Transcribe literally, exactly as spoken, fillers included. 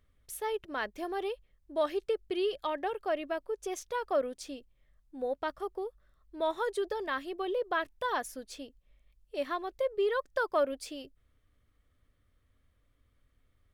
Website ମାଧ୍ୟମରେ ବହିଟି pre order କରିବାକୁ ଚେଷ୍ଟା କରୁଛି, ମୋ ପାଖକୁ ମହଜୁଦ ନାହିଁ ବୋଲି ବାର୍ତ୍ତା ଆସୁଛି, ଏହା ମୋତେ ବିରକ୍ତ କରୁଛି।